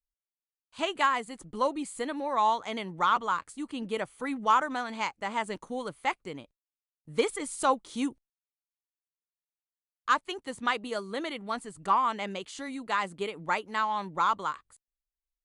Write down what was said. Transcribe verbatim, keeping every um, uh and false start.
Hey guys, it's Bloby Cinnamoroll, and in Roblox you can get a free watermelon hat that has a cool effect in it. This is so cute. I think this might be a limited once it's gone, and make sure you guys get it right now on Roblox.